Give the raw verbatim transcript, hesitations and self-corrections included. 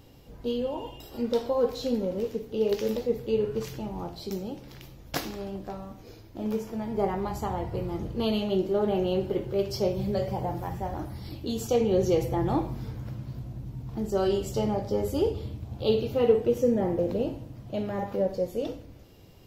టీయో ఇంతకో వచ్చింది, ఇది fifty eight ఉంటే ఫిఫ్టీ రూపీస్కి ఏమో వచ్చింది. ఇంకా ఏం తీసుకున్నాను, గరం మసాలా అయిపోయిందండి. నేనేమి ఇంట్లో నేనేం ప్రిపేర్ చేయను గరం మసాలా, ఈస్టర్న్ యూజ్ చేస్తాను. సో ఈస్టర్న్ వచ్చేసి ఎయిటీ ఫైవ్ రూపీస్ ఉందండి, ఇది ఎంఆర్పి వచ్చేసి.